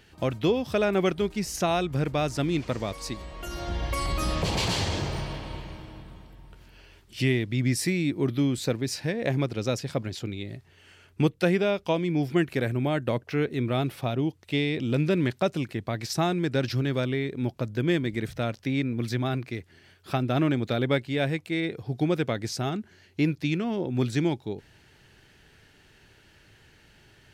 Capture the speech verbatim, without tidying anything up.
और दो खला नवर्दों की साल भर बाद जमीन पर वापसी। ये बीबीसी उर्दू सर्विस है। अहमद रजा से खबरें सुनिए। मुत्तहिदा कौमी मूवमेंट के रहनुमा डॉक्टर इमरान फारूक के लंदन में कत्ल के पाकिस्तान में दर्ज होने वाले मुकदमे में गिरफ्तार तीन मुल्जिमान के ख़ानदानों ने मुतालबा किया है कि हुकूमत पाकिस्तान इन तीनों मुल्जिमों को